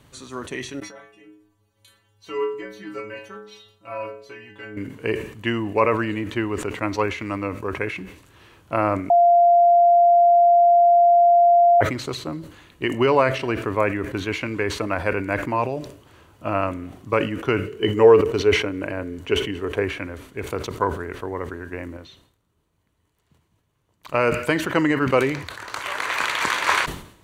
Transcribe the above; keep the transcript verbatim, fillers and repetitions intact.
This is rotation tracking. So it gives you the matrix, uh, so you can do whatever you need to with the translation and the rotation. Um, tracking system. It will actually provide you a position based on a head and neck model, um, but you could ignore the position and just use rotation if, if that's appropriate for whatever your game is. Uh, thanks for coming, everybody.